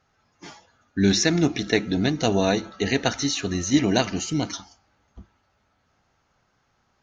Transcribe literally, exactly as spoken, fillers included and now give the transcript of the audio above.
Le Semnopithèque de Mentawai est réparti sur des îles au large de Sumatra.